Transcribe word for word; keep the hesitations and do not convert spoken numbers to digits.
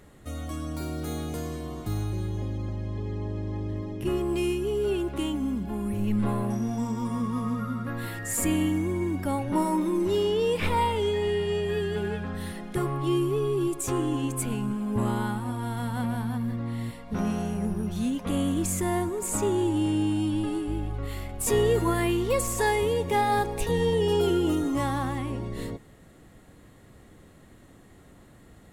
今年竟回梦，醒覺夢依稀，獨語痴情話，聊以寄相思，只為一水隔天涯。